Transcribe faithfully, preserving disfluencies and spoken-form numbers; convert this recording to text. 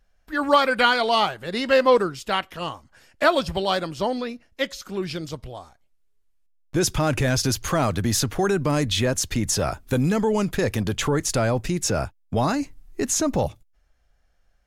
Your ride or die alive at ebay motors dot com. Eligible items only. Exclusions apply. This podcast is proud to be supported by Jets Pizza, the number one pick in Detroit-style pizza. Why? It's simple.